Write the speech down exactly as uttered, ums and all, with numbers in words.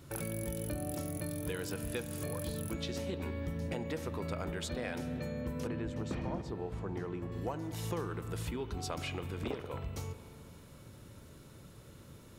There is a fifth force, which is hidden and difficult to understand, but it is responsible for nearly one-third of the fuel consumption of the vehicle.